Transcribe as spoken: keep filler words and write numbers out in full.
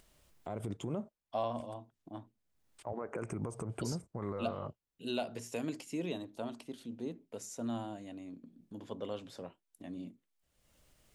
عارف التونه؟ اه اه اه. عمرك اكلت الباستا بالتونه بس ولا؟ لا لا، بتتعمل كتير يعني، بتتعمل كتير في البيت، بس انا يعني ما بفضلهاش بصراحة يعني.